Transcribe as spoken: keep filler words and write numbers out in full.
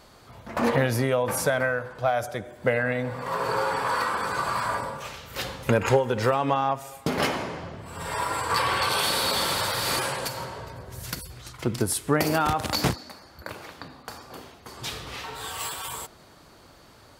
Here's the old center plastic bearing. And then pull the drum off. Put the spring off.